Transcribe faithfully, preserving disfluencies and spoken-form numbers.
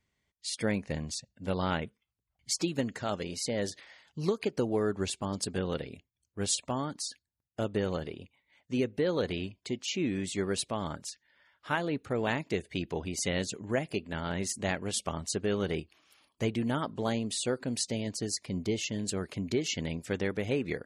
strengthens the light. Stephen Covey says, look at the word responsibility. Responsibility. The ability to choose your response. Highly proactive people, he says, recognize that responsibility. They do not blame circumstances, conditions, or conditioning for their behavior.